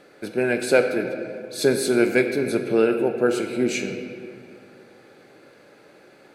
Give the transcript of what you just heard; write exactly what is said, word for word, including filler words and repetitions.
has been accepted since to the victims of political persecution.